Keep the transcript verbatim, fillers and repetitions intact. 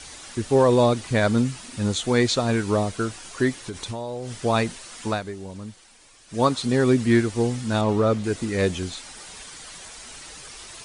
Before a log cabin, in a sway-sided rocker, creaked a tall, white, flabby woman, once nearly beautiful, now rubbed at the edges.